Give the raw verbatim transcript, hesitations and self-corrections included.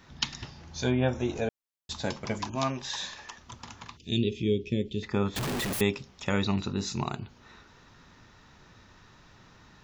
So you have the editor, type whatever you want, and if your character's code is a bit too big, it carries onto this line.